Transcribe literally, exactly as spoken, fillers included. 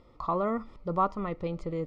color. The bottom I painted it